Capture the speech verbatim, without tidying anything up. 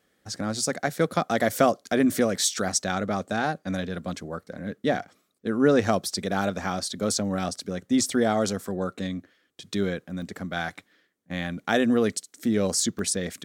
And I was just like, I feel like I felt, I didn't feel like stressed out about that. And then I did a bunch of work there. And it, yeah, it really helps to get out of the house, to go somewhere else, to be like, these three hours are for working, to do it, and then to come back. And I didn't really feel super safe